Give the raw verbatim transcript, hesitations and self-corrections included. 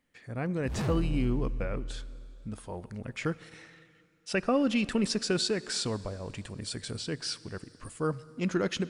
and I'm going to tell you about, in the following lecture, Psychology twenty-six oh six, or Biology twenty-six oh six, whatever you prefer, Introduction to